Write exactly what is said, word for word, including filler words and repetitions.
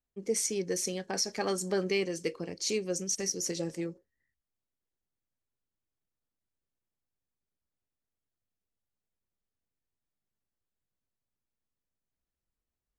em tecido, assim. Eu faço aquelas bandeiras decorativas, não sei se você já viu.